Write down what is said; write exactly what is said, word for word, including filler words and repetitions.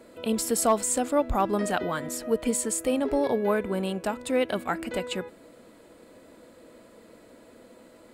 aims to solve several problems at once with his Sustainable Award-winning Doctorate of Architecture